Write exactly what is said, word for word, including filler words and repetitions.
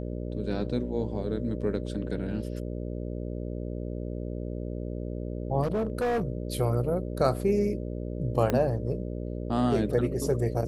तो ज़्यादातर वो हॉरर में प्रोडक्शन कर रहे हैं। हॉरर का जॉनर काफी बड़ा है नहीं, हाँ एक इधर तरीके से तो देखा